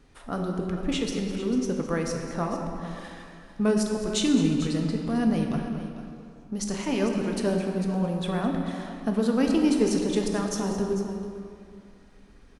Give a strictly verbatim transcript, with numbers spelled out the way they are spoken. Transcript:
under the propitious influence of a brace of carp, most opportunely presented by our neighbour. Mister Hale had returned from his morning's round, and was awaiting his visitor just outside the room.